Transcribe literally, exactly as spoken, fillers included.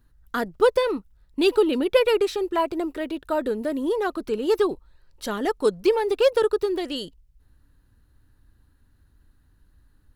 అద్భుతం! నీకు limited edition platinum credit card ఉందని నాకు తెలియదు. చాలా కొద్దిమందికే దొరుకుతుందది.